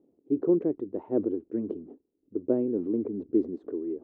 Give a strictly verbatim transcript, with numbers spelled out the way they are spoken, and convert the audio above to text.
He contracted the habit of drinking, the bane of Lincoln's business career.